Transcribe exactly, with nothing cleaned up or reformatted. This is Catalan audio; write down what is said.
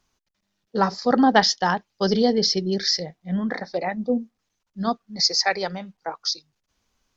La forma d'estat podria decidir-se en un referèndum no necessàriament pròxim.